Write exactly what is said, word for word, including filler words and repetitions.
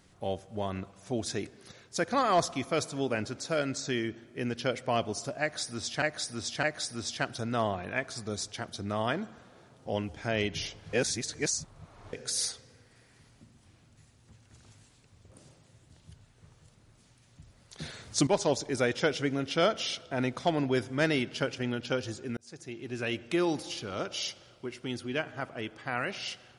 of one forty. So can I ask you, first of all, then, to turn to, in the church Bibles, to Exodus, Exodus, Exodus chapter nine. Exodus chapter nine, on page yes, yes, six. Saint Botolph's is a Church of England church, and in common with many Church of England churches in the city, it is a guild church, which means we don't have a parish,